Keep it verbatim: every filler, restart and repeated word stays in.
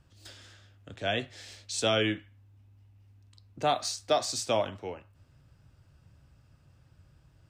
Okay, so that's that's the starting point.